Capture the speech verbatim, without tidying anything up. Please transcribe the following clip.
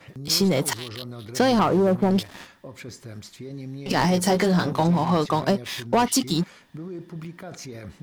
新的菜，所以吼，伊会先来迄菜券行讲，吼好讲，诶，我即期。